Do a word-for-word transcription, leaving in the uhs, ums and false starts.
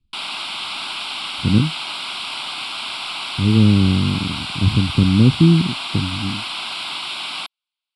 تمام. هو عشان كان ماشي كان